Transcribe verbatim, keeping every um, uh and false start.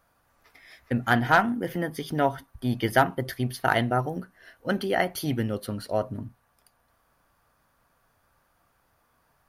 Im Anhang befindet sich noch die Gesamtbetriebsvereinbarung und die I T-Benutzungsordnung.